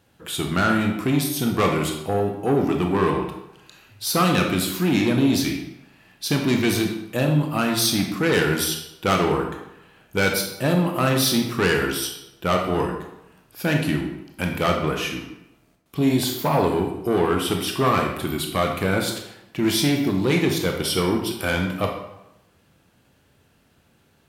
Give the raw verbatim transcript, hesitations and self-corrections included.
of Marian priests and brothers all over the world. Sign up is free and easy. Simply visit M I C prayers dot org. That's M I C prayers dot org. Thank you, and God bless you. Please follow or subscribe to this podcast to receive the latest episodes and up